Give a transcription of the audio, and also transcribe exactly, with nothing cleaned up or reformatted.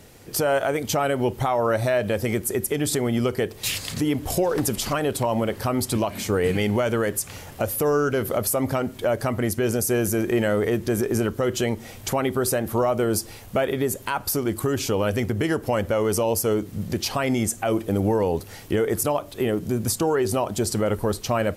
Uh, I think China will power ahead. I think it's it's interesting when you look at the importance of Chinatown when it comes to luxury. I mean, whether it's a third of, of some com uh, companies' businesses, you know, it, is, is it approaching twenty percent for others? But it is absolutely crucial. And I think the bigger point, though, is also the Chinese out in the world. You know, it's not, you know, the, the story is not just about, of course, China